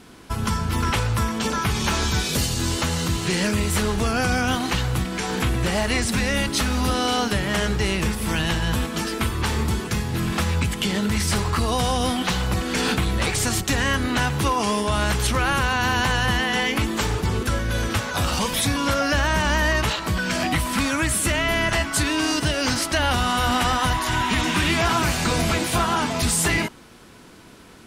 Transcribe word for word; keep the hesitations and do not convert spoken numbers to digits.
There is a world that is virtual and different. It can be so cold, makes us stand up for what's right. I hope still alive, if we reset it to the start. Here we are, going far to save.